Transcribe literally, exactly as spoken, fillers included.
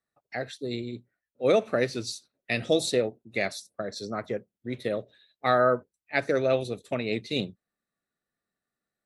actually oil prices and wholesale gas prices, not yet retail, are at their levels of twenty eighteen.